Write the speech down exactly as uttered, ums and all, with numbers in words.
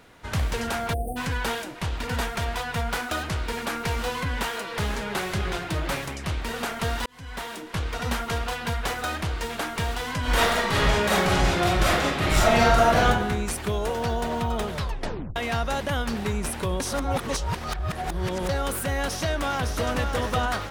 זה עושה השם משהו לטובה.